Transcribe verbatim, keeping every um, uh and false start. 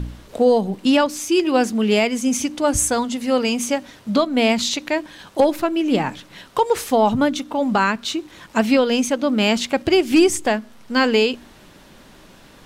socorro e auxílio às mulheres em situação de violência doméstica ou familiar, como forma de combate à violência doméstica prevista na Lei